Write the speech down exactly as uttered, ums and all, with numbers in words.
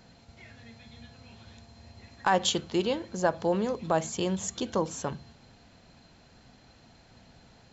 а четыре запомнил бассейн скитлсом